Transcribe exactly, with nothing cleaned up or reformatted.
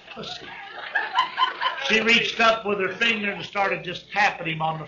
She reached up with her finger and started just tapping him on the